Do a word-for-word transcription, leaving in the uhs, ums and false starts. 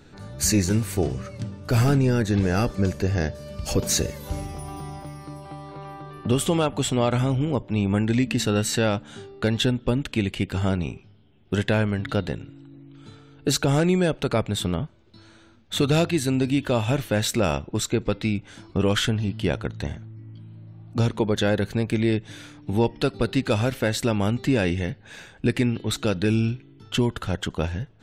Season four, कहानियां जिनमें आप मिलते हैं खुद से। दोस्तों, मैं आपको सुना रहा हूं अपनी मंडली की सदस्य कंचन पंत की लिखी कहानी रिटायरमेंट का दिन। इस कहानी में अब तक आपने सुना, सुधा की जिंदगी का हर फैसला उसके पति रोशन ही किया करते हैं। घर को बचाए रखने के लिए वो अब तक पति का हर फैसला मानती आई है, लेकिन उसका दिल चोट खा चुका है